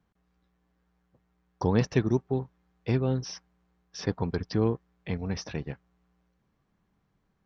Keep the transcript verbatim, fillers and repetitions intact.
Con este grupo, Evans se convirtió en una estrella.